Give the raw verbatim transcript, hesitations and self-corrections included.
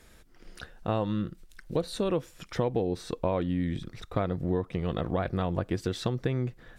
Um, what sort of troubles are you kind of working on right now? Like, is there something